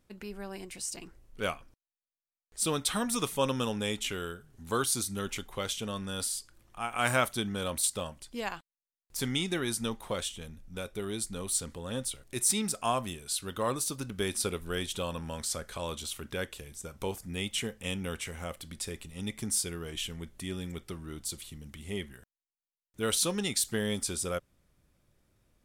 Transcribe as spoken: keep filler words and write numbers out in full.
would be really interesting. Yeah. So in terms of the fundamental nature versus nurture question on this, I, I have to admit I'm stumped. Yeah. To me, there is no question that there is no simple answer. It seems obvious, regardless of the debates that have raged on among psychologists for decades, that both nature and nurture have to be taken into consideration with dealing with the roots of human behavior. There are so many experiences that I